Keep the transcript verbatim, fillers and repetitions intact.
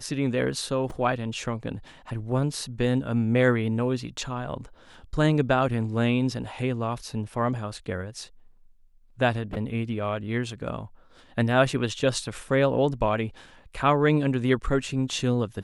sitting there so white and shrunken, had once been a merry, noisy child, playing about in lanes and haylofts and farmhouse garrets. That had been eighty-odd years ago, and now she was just a frail old body, cowering under the approaching chill of the